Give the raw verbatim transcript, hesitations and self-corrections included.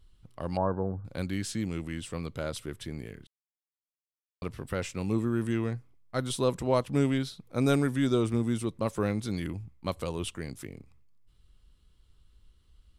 are Marvel and D C movies from the past fifteen years. I'm not a professional movie reviewer. I just love to watch movies and then review those movies with my friends and you, my fellow screen fiend.